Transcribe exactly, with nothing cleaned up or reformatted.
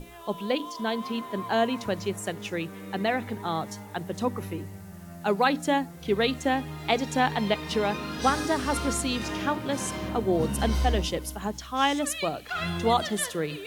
of late nineteenth and early twentieth century American art and photography. A writer, curator, editor, and lecturer, Wanda has received countless awards and fellowships for her tireless work to art history